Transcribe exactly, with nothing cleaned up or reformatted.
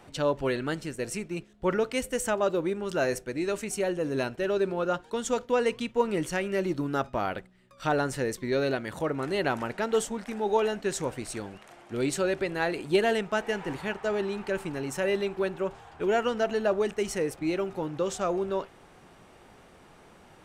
fichado por el Manchester City, por lo que este sábado vimos la despedida oficial del delantero de moda con su actual equipo en el Zayn Iduna Park. Haaland se despidió de la mejor manera, marcando su último gol ante su afición. Lo hizo de penal y era el empate ante el Hertha Berlín, que al finalizar el encuentro lograron darle la vuelta y se despidieron con dos a uno.